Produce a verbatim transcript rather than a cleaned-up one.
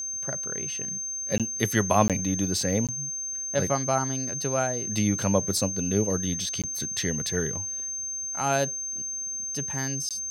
preparation. And if you're bombing, do you do the same? If like, I'm bombing, do I... Do you come up with something new, or do you just keep to, to your material? Uh, depends.